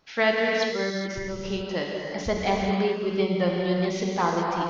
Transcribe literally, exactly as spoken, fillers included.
Fredericksburg is located as an enclave within the municipality.